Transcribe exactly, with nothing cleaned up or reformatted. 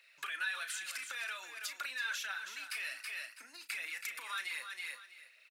Pre najlepších tipérov ti prináša Nike. Nike je tipovanie.